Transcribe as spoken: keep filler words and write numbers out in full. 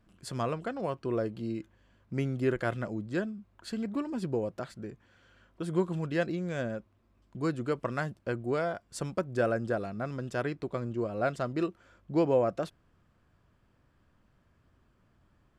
semalam kan waktu lagi minggir karena hujan, seinget gue lu masih bawa tas deh. Terus gue kemudian inget, gue juga pernah, eh, gue sempet jalan-jalanan mencari tukang jualan sambil gue bawa tas.